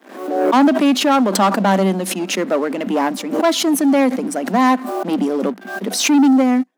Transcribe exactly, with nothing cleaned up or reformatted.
on the Patreon. We'll talk about it in the future, but we're going to be answering questions in there, things like that, maybe a little bit of streaming there.